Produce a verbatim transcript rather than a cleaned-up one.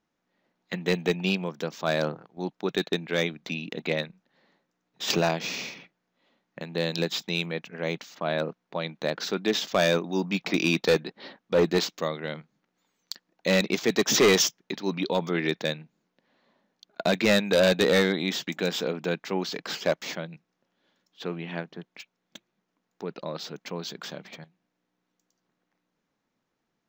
and then the name of the file. We'll put it in drive D again, slash, and then let's name it write file pointtext. So this file will be created by this program, and if it exists, it will be overwritten. Again, the, the error is because of the throws exception, so we have to put also throws exception.